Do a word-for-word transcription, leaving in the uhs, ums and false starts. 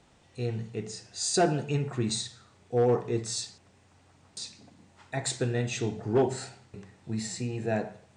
in its sudden increase or its exponential growth. We see that